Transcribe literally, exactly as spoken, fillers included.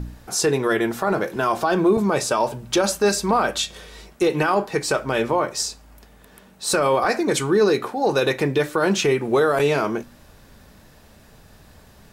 sitting right in front of it. Now, if I move myself just this much, it now picks up my voice. So I think it's really cool that it can differentiate where I am.